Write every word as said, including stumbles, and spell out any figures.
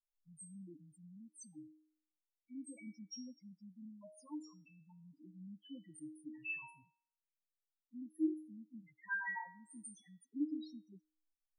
Information. Diese Entität hat die Simulationsumgebung mit ihren Naturgesetzen erschaffen. Die fünf Typen der Kabala ließen sich als unterschiedlich